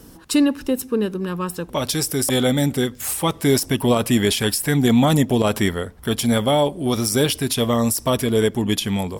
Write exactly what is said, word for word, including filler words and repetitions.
Ce ne puteți spune dumneavoastră? Aceste elemente foarte speculative și extrem de manipulative, că cineva urzește ceva în spatele Republicii Moldova.